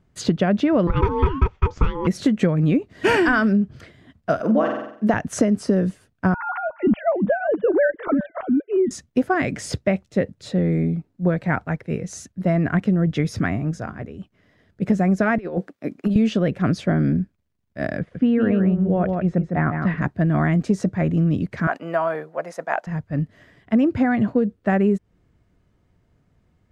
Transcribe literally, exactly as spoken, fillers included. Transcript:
to judge you or is to join you. Um, what that sense of uh, control does, or where it comes from, is if I expect it to work out like this, then I can reduce my anxiety, because anxiety usually comes from uh, fearing, fearing what, what is about, about to happen, or anticipating that you can't know what is about to happen. And in parenthood, that is